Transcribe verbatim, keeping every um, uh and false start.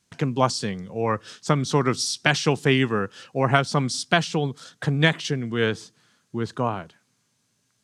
second blessing or some sort of special favor or have some special connection with, with God.